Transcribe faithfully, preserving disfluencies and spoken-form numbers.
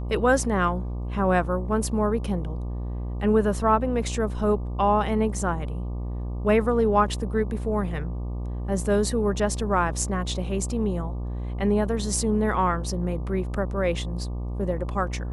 It was now, however, once more rekindled, and with a throbbing mixture of hope, awe, and anxiety, Waverley watched the group before him, as those who were just arrived snatched a hasty meal, and the others assumed their arms and made brief preparations for their departure.